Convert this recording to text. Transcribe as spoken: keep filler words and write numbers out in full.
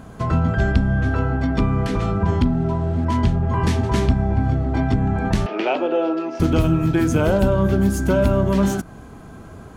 La Madone se donne des airs de mystère dans la